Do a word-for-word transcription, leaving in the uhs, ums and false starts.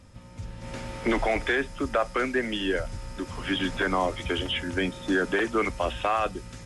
No contexto da pandemia do covid dezenove que a gente vivencia desde o ano passado,